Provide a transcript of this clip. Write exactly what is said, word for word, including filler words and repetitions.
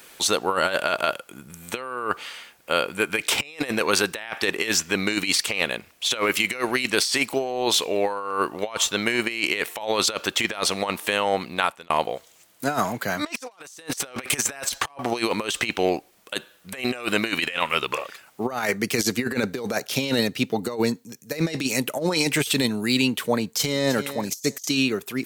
that were uh, uh, their uh, the, the canon that was adapted is the movie's canon. So if you go read the sequels or watch the movie, it follows up the two thousand one film, not the novel. Oh, okay. It makes a lot of sense, though, because that's probably what most people, uh, they know the movie, they don't know the book. Right, because if you're going to build that canon and people go in, they may be in, only interested in reading twenty ten or twenty sixty or three